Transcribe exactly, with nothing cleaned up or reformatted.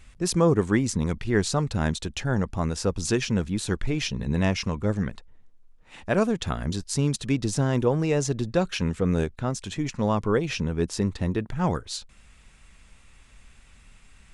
This mode of reasoning appears sometimes to turn upon the supposition of usurpation in the national government. At other times it seems to be designed only as a deduction from the constitutional operation of its intended powers.